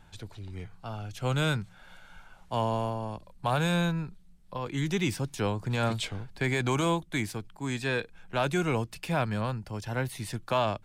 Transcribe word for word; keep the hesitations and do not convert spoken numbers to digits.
진짜 궁금해요. 아 저는 어 많은 어, 일들이 있었죠. 그냥 그쵸. 되게 노력도 있었고 이제 라디오를 어떻게 하면 더 잘할 수 있을까